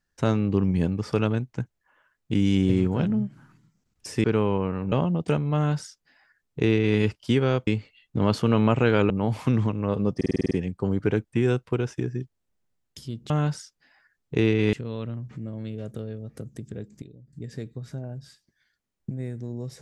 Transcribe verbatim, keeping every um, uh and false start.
Están durmiendo solamente. Y bueno, Temprano. sí, pero no, no otras más. Eh, esquiva, y nomás uno más regalo. No, no, no, no tienen como hiperactividad, por así decir. Qué Más, eh, choro. No, mi gato es bastante hiperactivo y hace cosas de dudosa